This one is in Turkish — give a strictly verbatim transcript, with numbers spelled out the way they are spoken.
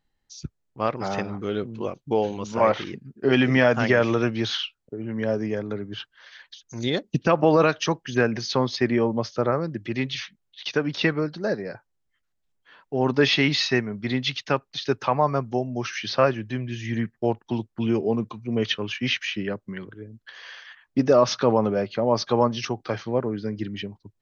Var mı Ha, senin böyle bu, bu olmasaydı var. Ölüm hangisi? Yadigarları bir. Ölüm Yadigarları bir. Niye? Kitap olarak çok güzeldir son seri olmasına rağmen de birinci f- kitabı ikiye böldüler ya. Orada şeyi hiç sevmiyorum. Birinci kitap işte tamamen bomboş bir şey. Sadece dümdüz yürüyüp hortkuluk buluyor. Onu bulmaya çalışıyor. Hiçbir şey yapmıyorlar yani. Bir de Azkaban'ı belki ama Azkabancı çok tayfı var o yüzden girmeyeceğim.